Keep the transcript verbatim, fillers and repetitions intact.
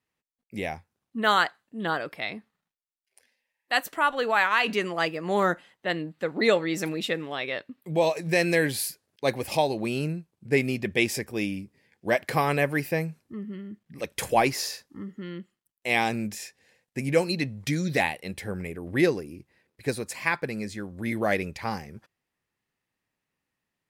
Yeah. Not, not okay. That's probably why I didn't like it more than the real reason we shouldn't like it. Well, then there's, like, with Halloween, they need to basically retcon everything, mm-hmm. like, twice. Mm-hmm. And that you don't need to do that in Terminator, really, because what's happening is you're rewriting time.